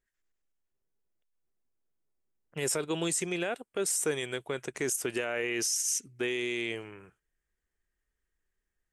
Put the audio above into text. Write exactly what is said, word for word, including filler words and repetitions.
Es algo muy similar, pues teniendo en cuenta que esto ya es de,